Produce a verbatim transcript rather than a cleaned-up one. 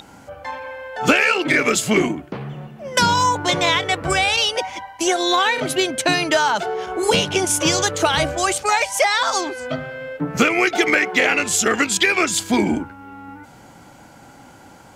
They'll give us food. No, Banana Brain. The alarm's been turned off. We can steal the Triforce for ourselves. Then we can make Ganon's servants give us food.